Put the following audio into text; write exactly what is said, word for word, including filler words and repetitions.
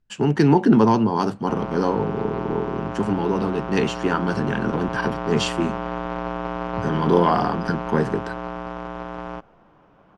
مش ممكن ممكن نبقى نقعد مع بعض في مرة كده ونشوف الموضوع ده ونتناقش فيه عامة، يعني لو انت حابب تتناقش فيه. الموضوع عامة كويس جدا.